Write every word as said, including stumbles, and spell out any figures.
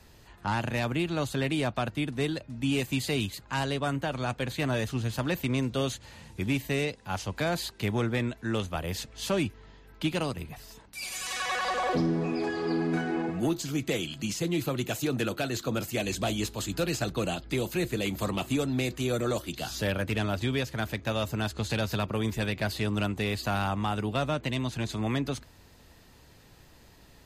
a reabrir la hostelería a partir del dieciséis, a levantar la persiana de sus establecimientos, y dice Asocas que vuelven los bares. Soy Kike Rodríguez. Moods Retail, diseño y fabricación de locales comerciales by Expositores Alcora, te ofrece la información meteorológica. Se retiran las lluvias que han afectado a zonas costeras de la provincia de Castellón durante esta madrugada. Tenemos en estos momentos